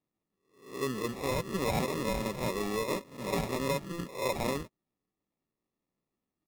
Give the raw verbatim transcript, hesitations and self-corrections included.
In den ersten Jahren seiner Karriere war Henderson ein